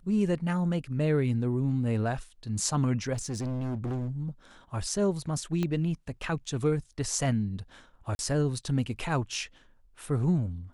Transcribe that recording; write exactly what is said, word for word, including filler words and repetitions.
We that now make merry in the room they left, in summer dresses in new bloom, ourselves must we beneath the couch of earth descend, ourselves to make a couch for whom?